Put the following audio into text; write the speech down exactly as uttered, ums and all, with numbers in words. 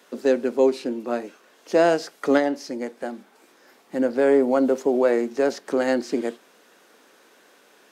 of their devotion by just glancing at them in a very wonderful way, just glancing at